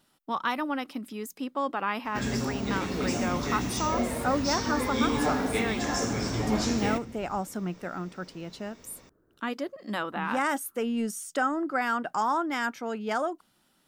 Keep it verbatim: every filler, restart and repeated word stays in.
Well, I don't want to confuse people, but I had the Green Mountain Burrito hot sauce. Oh, yeah? How's the hot sauce? Very good. Did you know they also make their own tortilla chips? I didn't know that. Yes, they use stone ground, all natural yellow